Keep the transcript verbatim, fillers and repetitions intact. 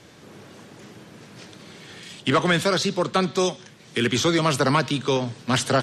Y va a comenzar así, por tanto, el episodio más dramático, más trágico